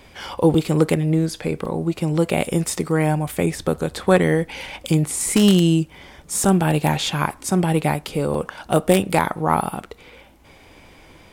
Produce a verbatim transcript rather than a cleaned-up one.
or we can look at a newspaper, or we can look at Instagram or Facebook or Twitter and see somebody got shot, somebody got killed, a bank got robbed.